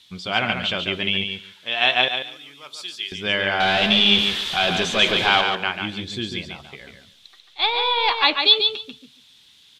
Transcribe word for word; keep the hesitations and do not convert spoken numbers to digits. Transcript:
So I don't know, Michelle, do you have any, I, I, I, you love Susie. Is there uh, any uh, dislike of how we're not using Susie enough here? Eh, I think